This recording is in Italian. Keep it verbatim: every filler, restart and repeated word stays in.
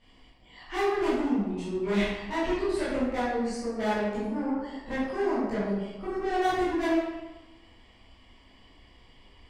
Allora dimmi, Giulia, anche tu stai tentando di sfondare in tivù? Raccontami, come me la